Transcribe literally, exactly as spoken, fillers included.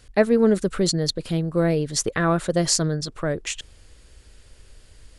Every one of the prisoners became grave as the hour for their summons approached.